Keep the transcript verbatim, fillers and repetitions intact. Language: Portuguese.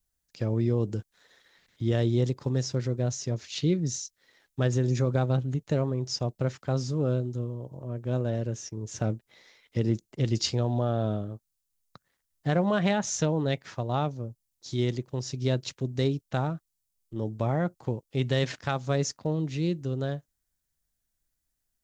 que é o Yoda. E aí ele começou a jogar Sea of Thieves, mas ele jogava literalmente só pra ficar zoando a galera, assim, sabe? Ele, ele tinha uma. Era uma reação, né, que falava que ele conseguia, tipo, deitar no barco e daí ficava escondido, né?